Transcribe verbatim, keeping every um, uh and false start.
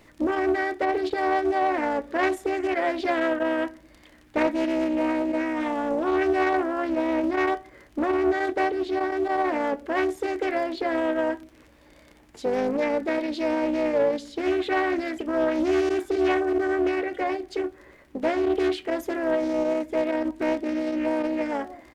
Mana tarjala, pasigra jala, tagrilala, ola ola la, mana tarjala, pasigra jala. Ченя доржаешь, чижалец гоец, я в номер гачу, дальгишка сроет, ран тагриляля,